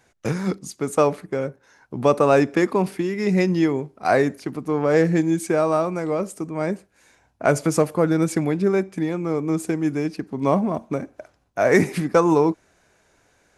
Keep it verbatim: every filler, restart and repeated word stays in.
Os pessoal fica, bota lá ipconfig renew. Aí, tipo, tu vai reiniciar lá o negócio e tudo mais. Aí os pessoal fica olhando assim, um monte de letrinha no, no C M D, tipo, normal, né? Aí fica louco.